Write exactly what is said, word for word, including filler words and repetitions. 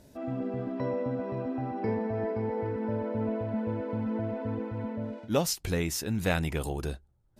Lost Place in Wernigerode.